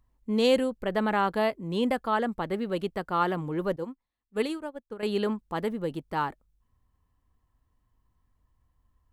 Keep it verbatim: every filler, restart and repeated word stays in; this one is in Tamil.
நேரு பிரதமராக நீண்ட காலம் பதவி வகித்த காலம் முழுவதும் வெளியுறவுத் துறையிலும் பதவி வகித்தார்.